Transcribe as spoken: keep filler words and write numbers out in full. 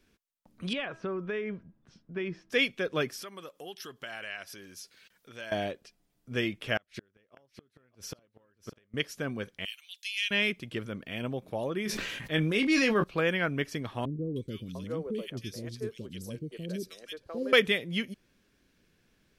Yeah, so they they state that like some of the ultra badasses that they capture, they also turn into cyborgs. So they mix them with animal D N A to give them animal qualities, and maybe they were planning on mixing Hongo with like a Hongo with like a mantis, like a mantis helmet. Wait, Dan, you